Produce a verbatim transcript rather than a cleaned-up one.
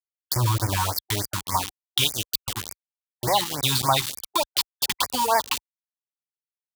smooth them out with my gauge. Then use my foot to collect